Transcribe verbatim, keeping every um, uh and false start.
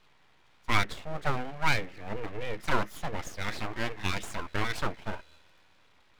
在出征外援能力较次的学生安排小编上课。